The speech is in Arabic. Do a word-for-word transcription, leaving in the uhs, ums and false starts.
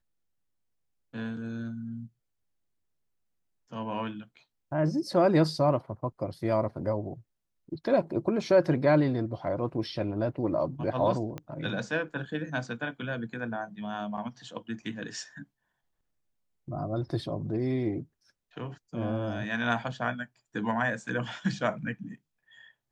آه... طب أقول لك. عايزين سؤال يس أعرف أفكر فيه أعرف أجاوبه. قلت لك كل شوية ترجع لي للبحيرات والشلالات ما والأبحار خلصت و... أيوه. الأسئلة التاريخية دي، إحنا أسئلتها كلها قبل كده اللي عندي، ما, ما عملتش أبديت ليها لسه. ما عملتش أبديت. شفت ما... آه. يعني أنا هحوش عنك تبقى معايا أسئلة، وهحوش عنك ليه؟